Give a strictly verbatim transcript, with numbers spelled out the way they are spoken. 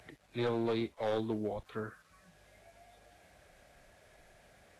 nearly all the water.